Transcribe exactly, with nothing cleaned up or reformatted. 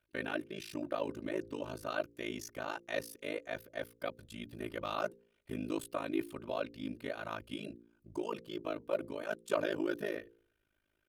Penalty shoot out میں دو ہزار تیئیس کا S A F F cup جیتنے کے بعد ہندوستانی فٹ بال ٹیم کے اراکین گول کیپر پر گویا چڑھے ہوئے تھے۔